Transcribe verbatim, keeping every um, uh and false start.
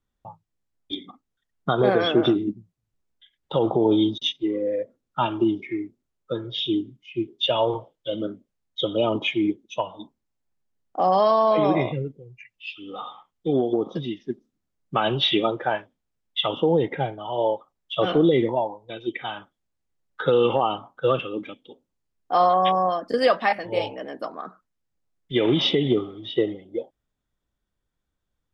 嘛。那那本书其实透过一些案例去分析，去教人们怎么样去有创意。哦，有点像是工具书啦。我我自己是蛮喜欢看小说，我也看，然后小说类的话，我应该是看科幻，科幻小说比较多。哦，就是有拍成电影的那种吗？有一些有，有一些没有。